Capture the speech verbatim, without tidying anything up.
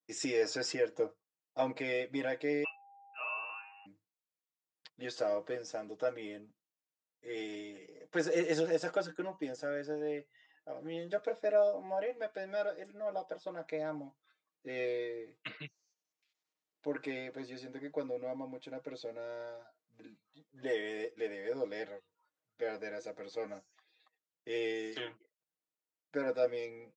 Sí, eso es cierto. Aunque mira que yo estaba pensando también, eh, pues e- eso- esas cosas que uno piensa a veces de, a mí, yo prefiero morirme primero, y no la persona que amo. Eh, Porque pues yo siento que cuando uno ama mucho a una persona, l- le, debe- le debe doler perder a esa persona. Sí. Eh, pero también